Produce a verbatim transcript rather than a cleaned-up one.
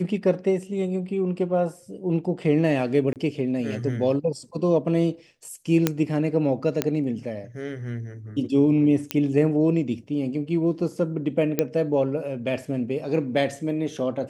क्योंकि करते इसलिए हैं क्योंकि उनके पास उनको खेलना है, आगे बढ़ के खेलना ही है, तो हम्म बॉलर्स को तो अपने स्किल्स दिखाने का मौका तक नहीं मिलता है, हम्म हम्म हम्म कि हम्म जो उनमें स्किल्स हैं वो नहीं दिखती हैं, क्योंकि वो तो सब डिपेंड करता है बॉल बैट्समैन पे। अगर बैट्समैन ने शॉट